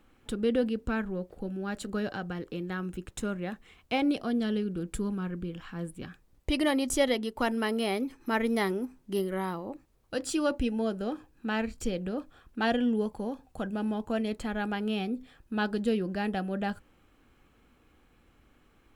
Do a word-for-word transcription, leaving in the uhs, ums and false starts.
to bedo gi parruok kuom wach goyo abal e nam Victoria en ni onyalo yudo tuo mar bilharzia. Pigno nitiere gi kwan mang'eny mar nyang' gi rao. Ochiwo pi modho, mar tedo, mar luoko kod mamoko ne tara mang'eny mag jo Uganda modak